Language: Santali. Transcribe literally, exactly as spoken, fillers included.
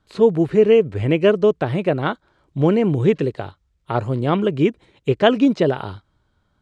ᱥᱚ ᱵᱩᱯᱷᱮ ᱨᱮ ᱵᱷᱮᱱᱮᱜᱟᱨ ᱫᱚ ᱛᱟᱦᱮᱸ ᱠᱟᱱᱟ ᱢᱚᱱᱮ ᱢᱩᱦᱤᱛ ᱞᱮᱠᱟ ! ᱟᱨᱦᱚᱸ ᱧᱟᱢ ᱞᱟᱹᱜᱤᱫ ᱮᱠᱟᱞ ᱜᱤᱧ ᱪᱟᱞᱟᱜᱼᱟ ᱾